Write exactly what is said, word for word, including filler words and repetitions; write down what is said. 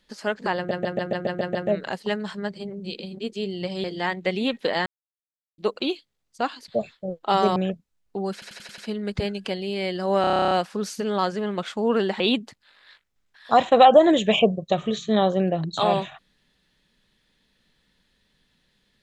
اتفرجت على لم لم لم لم لم لم لم لم افلام محمد هندي هنيدي اللي هي العندليب آه، دقي، صح. تحفة اه. جميل. وفي فيلم تاني كان ليه اللي هو فول الصين العظيم المشهور اللي حيد. عارفة بقى ده أنا مش بحبه، بتاع فلوس الصين العظيم ده، مش اه. عارفة.